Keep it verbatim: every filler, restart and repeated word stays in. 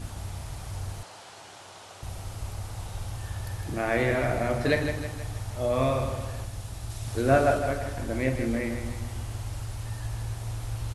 ما هي انا قلت لك. اه لا لا فاكر ده مية في المية.